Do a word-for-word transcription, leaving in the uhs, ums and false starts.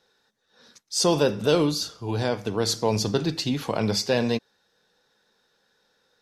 so that those who have the responsibility for understanding